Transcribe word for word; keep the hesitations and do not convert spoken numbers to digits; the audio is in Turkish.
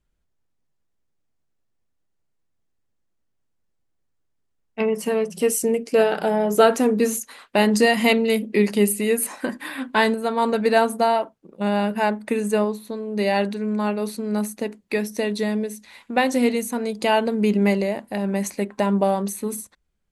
Evet, evet, kesinlikle. Ee, zaten biz bence hemli ülkesiyiz. Aynı zamanda biraz daha e, kalp krizi olsun, diğer durumlarda olsun nasıl tepki göstereceğimiz. Bence her insan ilk yardım bilmeli, e, meslekten bağımsız.